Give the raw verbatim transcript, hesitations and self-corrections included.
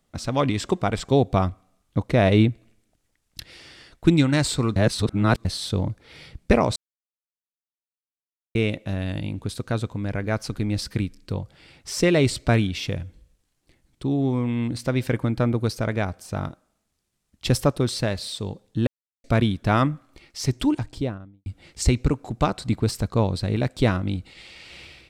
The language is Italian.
Ma se voglia scopare, scopa, ok? Quindi non è solo adesso, non adesso. Però se, eh, in questo caso come il ragazzo che mi ha scritto, se lei sparisce, tu stavi frequentando questa ragazza, c'è stato il sesso, lei è sparita, se tu la chiami, sei preoccupato di questa cosa e la chiami